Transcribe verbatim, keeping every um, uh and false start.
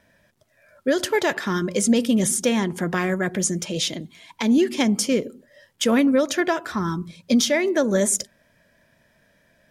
Realtor dot com is making a stand for buyer representation, and you can too. Join Realtor dot com in sharing the list